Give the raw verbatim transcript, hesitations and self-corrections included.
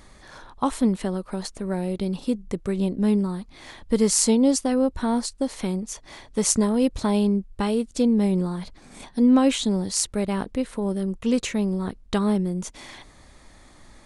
often fell across the road and hid the brilliant moonlight, but as soon as they were past the fence, the snowy plain bathed in moonlight, and motionless spread out before them, glittering like diamonds,